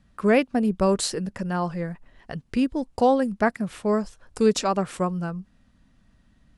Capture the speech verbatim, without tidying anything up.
Great many boats in the canal here, and people calling back and forth to each other from them.